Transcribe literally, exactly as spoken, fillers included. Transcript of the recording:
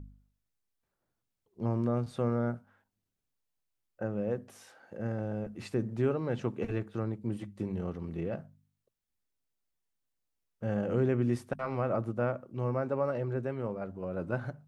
Ondan sonra evet, e, işte diyorum ya çok elektronik müzik dinliyorum diye. E, öyle bir listem var. Adı da normalde bana Emre demiyorlar bu arada.